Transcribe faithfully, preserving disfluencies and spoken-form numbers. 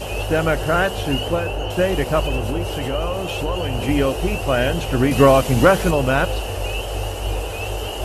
Democrats who fled the state a couple of weeks ago, slowing G O P plans to redraw congressional maps